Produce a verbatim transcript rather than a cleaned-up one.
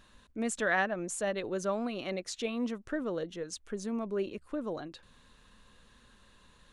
Mister Adams said it was only an exchange of privileges, presumably equivalent.